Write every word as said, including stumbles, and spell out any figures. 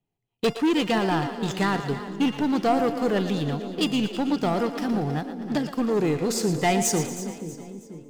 E qui regala il cardo, il pomodoro corallino ed il pomodoro camona dal colore rosso intenso